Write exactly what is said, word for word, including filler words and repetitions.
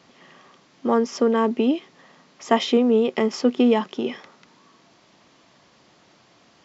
Monsunabe Sashimi and Sukiyaki